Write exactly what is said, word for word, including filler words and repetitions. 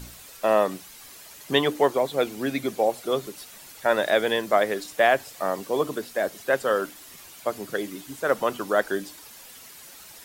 Um, Emmanuel Forbes also has really good ball skills. It's kind of evident by his stats. Um, go look up his stats. His stats are fucking crazy. He set a bunch of records.